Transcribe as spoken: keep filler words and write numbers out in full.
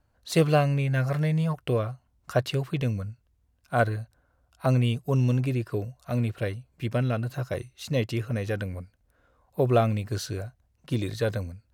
जेब्ला आंनि नागारनायनि अक्ट'आ खाथियाव फैदोंमोन आरो आंनि उनमोनगिरिखौ आंनिफ्राय बिबान लानो थाखाय सिनायथि होनाय जादोंमोन, अब्ला आंनि गोसोआ गिलिर जादोंमोन।